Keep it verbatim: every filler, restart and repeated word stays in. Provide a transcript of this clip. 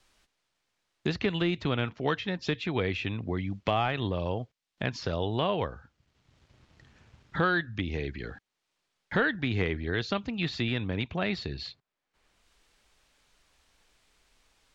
This can lead to an unfortunate situation where you buy low and sell lower. Herd behavior. Herd behavior is something you see in many places.